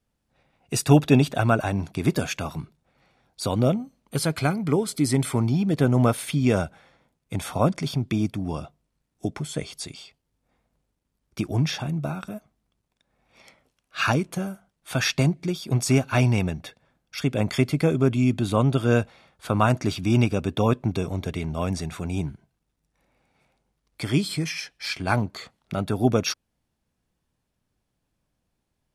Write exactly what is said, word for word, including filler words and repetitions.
Es tobte nicht einmal ein Gewittersturm, sondern es erklang bloß die Sinfonie mit der Nummer vier in freundlichem B-Dur, Opus sechzig. Die unscheinbare? Heiter, verständlich und sehr einnehmend, schrieb ein Kritiker über die besondere, vermeintlich weniger bedeutende unter den neun Sinfonien. Griechisch schlank nannte Robert